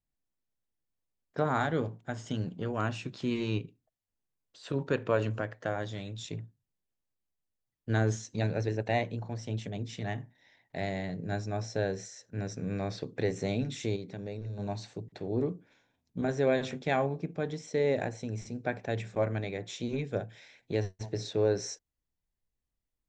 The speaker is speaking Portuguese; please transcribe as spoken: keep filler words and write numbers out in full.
Claro, assim, eu acho que super pode impactar a gente nas, e às vezes até inconscientemente, né? É, nas nossas, nas, no nosso presente e também no nosso futuro. Mas eu acho que é algo que pode ser, assim, se impactar de forma negativa e as pessoas